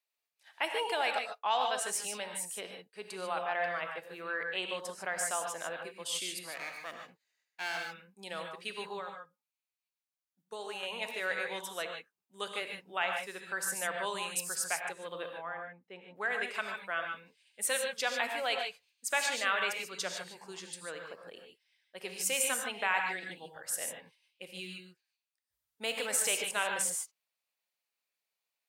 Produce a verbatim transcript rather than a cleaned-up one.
I think like all of us as humans could could do a lot better in life if we were able to put ourselves in other people's shoes more often. Um, you know, the people who are bullying, if they were able to like look at life through the person they're bullying's perspective a little bit more and think, where are they coming from? Instead of jump, I feel like, especially nowadays, people jump to conclusions really quickly. Like if you say something bad, you're an evil person. If you make a mistake, it's not a mistake.